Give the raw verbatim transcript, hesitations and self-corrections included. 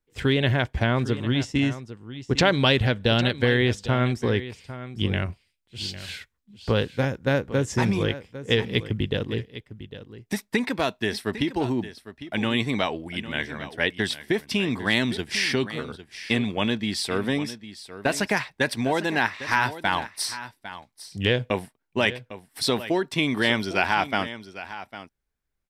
three and a half pounds of Reese's, which I might have done at various times, like, you know, just, you know, but that, that, that seems I mean, like that, it, it like could be deadly. It, it could be deadly. Just think about this for people who know anything about weed measurements, right? There's fifteen grams of sugar in one of these servings. That's like a, that's more than a half ounce. Yeah. Of like, so fourteen grams is a half ounce.